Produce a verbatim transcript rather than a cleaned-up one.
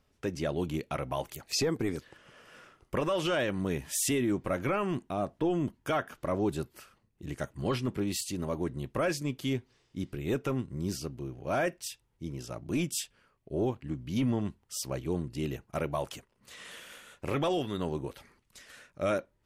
Это «Диалоги о рыбалке». Всем привет. Продолжаем мы серию программ о том, как проводят или как можно провести новогодние праздники и при этом не забывать и не забыть о любимом своем деле, о рыбалке. Рыболовный Новый год.